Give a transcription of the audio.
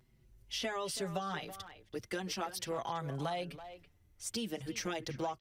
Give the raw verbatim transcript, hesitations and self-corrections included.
Cheryl survived, with gunshots to her arm and leg. Stephen, who tried to block